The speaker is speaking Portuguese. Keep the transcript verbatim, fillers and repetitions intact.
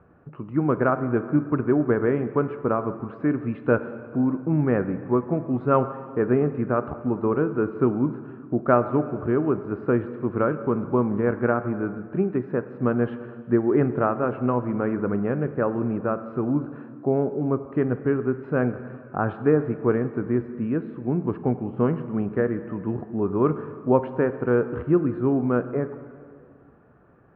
De uma grávida que perdeu o bebê enquanto esperava por ser vista por um médico. A conclusão é da entidade reguladora da saúde. O caso ocorreu a dezasseis de fevereiro, quando uma mulher grávida de trinta e sete semanas deu entrada às nove e meia da manhã naquela unidade de saúde com uma pequena perda de sangue. Às dez e quarenta desse dia, segundo as conclusões do inquérito do regulador, o obstetra realizou uma eco